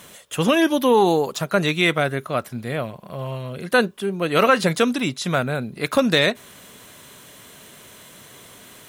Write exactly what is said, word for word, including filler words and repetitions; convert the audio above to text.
조선일보도 잠깐 얘기해봐야 될 것 같은데요. 어, 일단 좀 뭐 여러 가지 쟁점들이 있지만은 예컨대